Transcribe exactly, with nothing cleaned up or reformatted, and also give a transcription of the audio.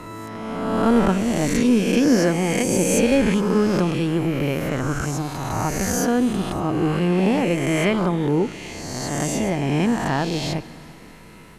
Dans l'eau, ça, c'est la même table.